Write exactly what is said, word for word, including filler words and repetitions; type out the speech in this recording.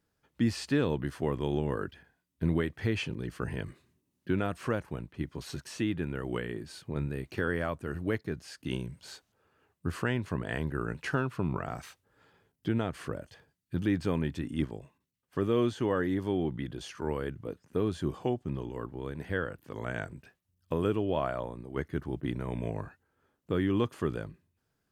Be still before the Lord, and wait patiently for him. Do not fret when people succeed in their ways, when they carry out their wicked schemes. Refrain from anger and turn from wrath. Do not fret. It leads only to evil. For those who are evil will be destroyed, but those who hope in the Lord will inherit the land. A little while, and the wicked will be no more, though you look for them.